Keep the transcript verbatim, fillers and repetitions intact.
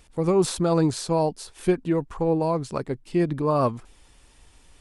For those smelling salts fit your prologues like a kid glove.